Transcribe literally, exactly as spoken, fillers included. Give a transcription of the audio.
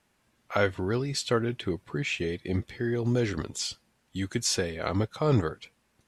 I've really started to appreciate imperial measurements. You could say I'm a convert.